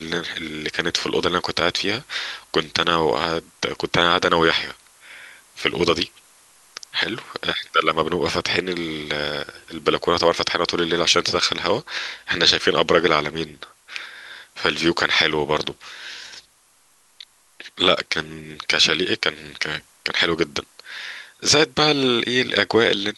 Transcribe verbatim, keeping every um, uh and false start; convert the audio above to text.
اللي كانت في الاوضه اللي انا كنت قاعد فيها. كنت انا وقاعد كنت انا قاعد انا ويحيى في الاوضه دي. حلو. احنا لما بنبقى فاتحين ال- البلكونه طبعا فاتحينها طول الليل عشان تدخل هوا. احنا شايفين ابراج العالمين، فالفيو كان حلو برضو. لا كان كشاليه كان كان كان حلو جدا. زائد بقى ال- ايه الاجواء اللي